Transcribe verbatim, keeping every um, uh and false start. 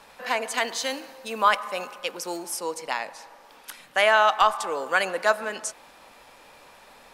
Paying attention, you might think it was all sorted out. They are, after all, running the government